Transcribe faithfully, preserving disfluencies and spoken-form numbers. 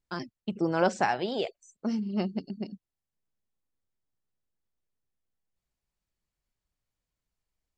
Ay, y tú no lo sabías.